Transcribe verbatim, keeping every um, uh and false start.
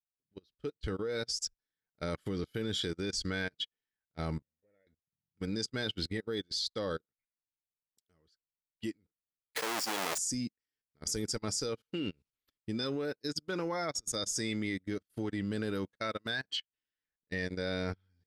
was put to rest uh, for the finish of this match. Um, when this match was getting ready to start, I was getting cozy in my seat. I was thinking to myself, hmm, you know what? It's been a while since I seen me a good forty minute Okada match. And, uh,